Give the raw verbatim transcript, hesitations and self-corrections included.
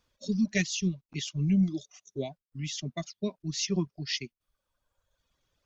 Sa provocation et son humour froid lui sont parfois aussi reprochés.